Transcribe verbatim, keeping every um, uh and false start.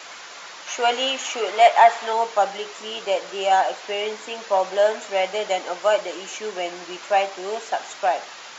surely should let us know publicly that they are experiencing problems rather than avoid the issue when we try to subscribe.